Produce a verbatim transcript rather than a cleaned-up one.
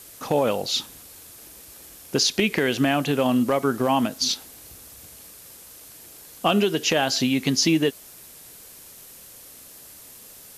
coils. The speaker is mounted on rubber grommets. Under the chassis, you can see that